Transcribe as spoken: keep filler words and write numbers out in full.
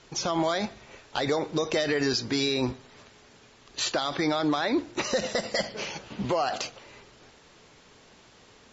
in some way. I don't look at it as being stomping on mine, but